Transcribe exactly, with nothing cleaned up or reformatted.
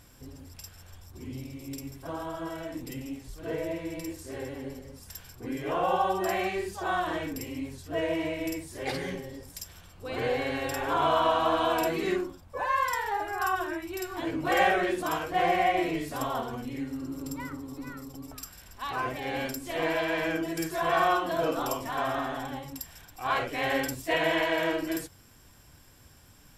We find these places, we always find these places. Where are you? Where are you? And where is my place on you? I can't stand this ground a long time. I can't stand this.